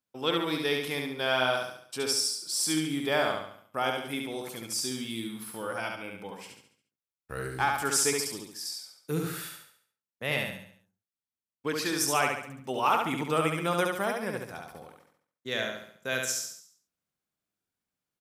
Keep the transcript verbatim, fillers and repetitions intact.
literally they can uh, just sue you down. Private people can sue you for having an abortion. Crazy. After six weeks. Oof. Man. Which is like, a lot of people don't even know they're pregnant at that point. Yeah, that's...